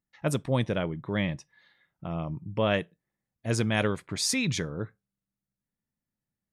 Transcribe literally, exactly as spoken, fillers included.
That's a point that I would grant. Um, but as a matter of procedure,